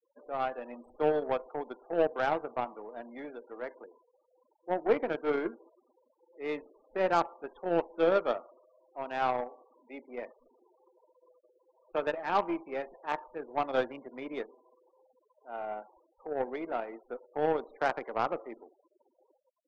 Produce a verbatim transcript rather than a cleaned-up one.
side and install what's called the Tor browser bundle and use it directly. What we're going to do is set up the Tor server on our V P S so that our V P S acts as one of those intermediate uh, Tor relays that forwards traffic of other people.